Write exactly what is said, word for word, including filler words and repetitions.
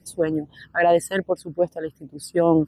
sueño. Agradecer, por supuesto, a la institución